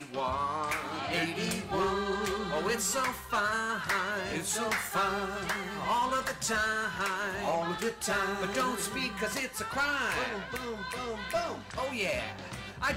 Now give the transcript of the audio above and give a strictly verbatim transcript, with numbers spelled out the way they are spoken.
eighty-one. Oh, it's so fine. It's so fine. All of the time. All of the time. But don't speak, cause it's a crime. Boom, boom, boom, boom. Oh, yeah. I